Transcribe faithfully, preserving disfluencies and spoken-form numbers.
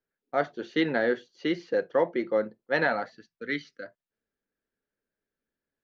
astus sinna just sisse tropikond venelastest turiste.